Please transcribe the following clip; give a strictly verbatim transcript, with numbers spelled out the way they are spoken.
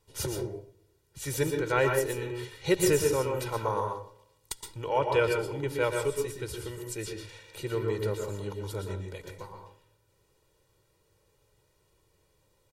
zu. Sie sind bereits in Hetzeson Tamar, ein Ort, der so ungefähr vierzig bis fünfzig Kilometer von Jerusalem weg war.